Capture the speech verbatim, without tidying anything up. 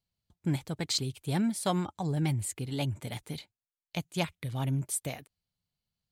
Nettopp et slikt hjem som alle mennesker lengter etter, et hjertevarmt sted.